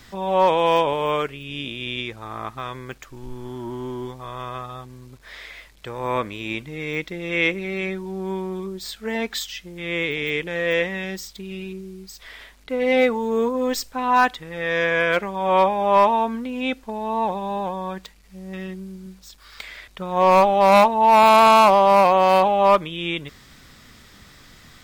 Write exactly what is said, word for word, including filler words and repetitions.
Gloriam tuam, Domine Deus Rex Celestis, Deus Pater omnipotens, Domine